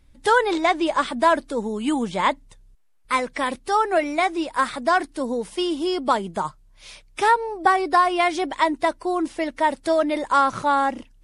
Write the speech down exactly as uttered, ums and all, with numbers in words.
الكرتون الذي أحضرته يوجد. الكرتون الذي أحضرته فيه بيضة. كم بيضة يجب أن تكون في الكرتون الآخر؟